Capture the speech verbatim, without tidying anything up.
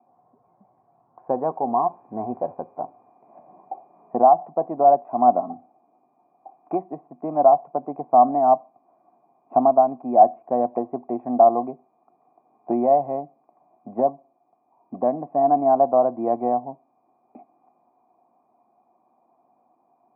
सजा को माफ नहीं कर सकता। राष्ट्रपति द्वारा क्षमादान, किस स्थिति में राष्ट्रपति के सामने आप क्षमादान की याचिका या प्रेसिपिटेशन डालोगे? तो यह है जब दंड सेना न्यायालय द्वारा दिया गया हो,